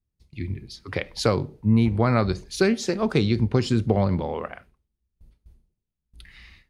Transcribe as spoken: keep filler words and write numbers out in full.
You can do this. Okay, so need one other thing. So you say, okay, you can push this bowling ball around.